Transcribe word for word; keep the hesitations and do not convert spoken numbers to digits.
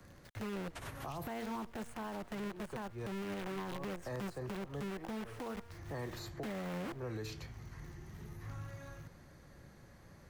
que estejam a passar ou tenham passado também às vezes por aqui no conforto.